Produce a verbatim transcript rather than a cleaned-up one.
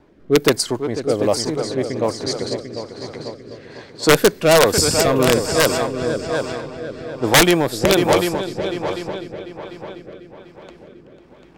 with its root mean square velocity sweeping out distance. So if it travels some length L, the volume of C L